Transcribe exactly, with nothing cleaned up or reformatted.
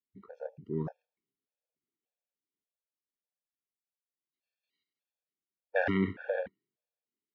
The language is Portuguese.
Que coisa boa. É, é.